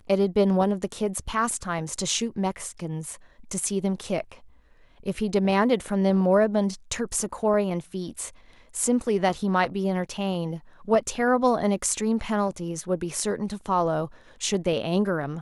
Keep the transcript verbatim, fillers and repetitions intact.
It had been one of the kid's pastimes to shoot Mexicans to see them kick. If he demanded from them moribund terpsichorean feats, simply that he might be entertained, what terrible and extreme penalties would be certain to follow should they anger him.